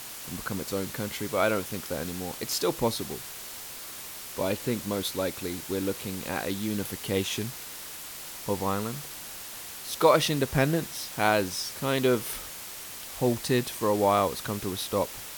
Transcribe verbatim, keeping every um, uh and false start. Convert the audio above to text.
and become its own country, but I don't think that anymore. It's still possible, but I think most likely we're looking at a unification of Ireland. Scottish independence has kind of halted for a while. It's come to a stop